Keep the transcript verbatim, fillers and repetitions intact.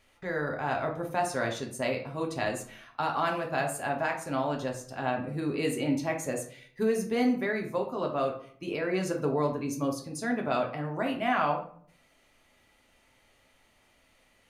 Uh, or professor, I should say, Hotez, uh, on with us, a vaccinologist uh, who is in Texas, who has been very vocal about the areas of the world that he's most concerned about. And right now,